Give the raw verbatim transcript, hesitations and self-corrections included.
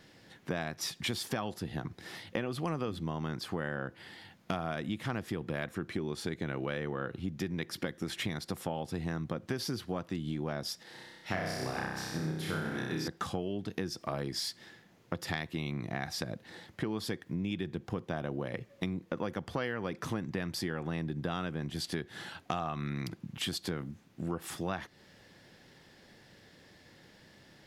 that just fell to him. And it was one of those moments where uh, you kind of feel bad for Pulisic in a way where he didn't expect this chance to fall to him. But this is what the U S has lacked in the tournament, is a cold as ice attacking asset. Pulisic needed to put that away, and like a player like Clint Dempsey or Landon Donovan, just to um, just to reflect